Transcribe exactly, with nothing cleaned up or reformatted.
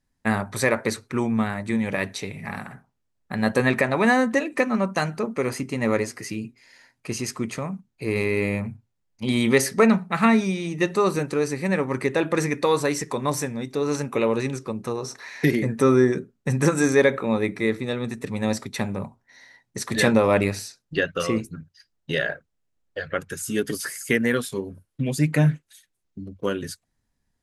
Ah, pues era Peso Pluma, Junior H, a, a Natanael Cano. Bueno, a Natanael Cano no tanto, pero sí tiene varias que sí, que sí escucho. Eh, y ves, bueno, ajá, y de todos dentro de ese género, porque tal parece que todos ahí se conocen, ¿no? Y todos hacen colaboraciones con todos. Sí, Entonces, entonces era como de que finalmente terminaba escuchando, ya, escuchando a varios. ya todos, Sí. ¿no? Ya, y aparte sí, otros géneros o música, como cuáles.